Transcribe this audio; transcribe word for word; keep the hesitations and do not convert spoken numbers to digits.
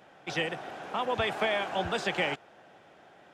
How will they fare on this occasion?